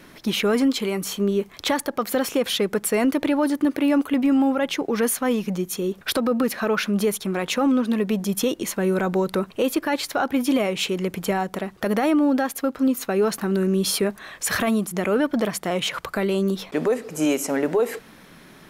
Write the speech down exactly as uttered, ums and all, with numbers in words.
Еще один член семьи. Часто повзрослевшие пациенты приводят на прием к любимому врачу уже своих детей. Чтобы быть хорошим детским врачом, нужно любить детей и свою работу. Эти качества определяющие для педиатра. Тогда ему удастся выполнить свою основную миссию – сохранить здоровье подрастающих поколений. Любовь к детям, любовь